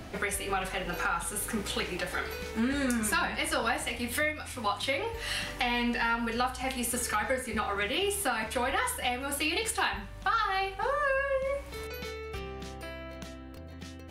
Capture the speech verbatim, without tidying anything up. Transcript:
a breast that you might have had in the past is completely different. Mm. So as always, thank you very much for watching, and um, we'd love to have you subscribers if you're not already, so join us and we'll see you next time. Bye! Bye.